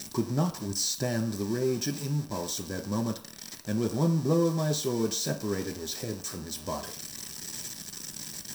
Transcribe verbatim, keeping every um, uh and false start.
could not withstand the rage and impulse of that moment, and with one blow of my sword separated his head from his body.